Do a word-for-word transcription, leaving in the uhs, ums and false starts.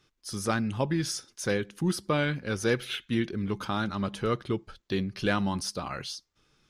Zu seinen Hobbys zählt Fußball, er selbst spielt im lokalen Amateurklub, den Claremont Stars.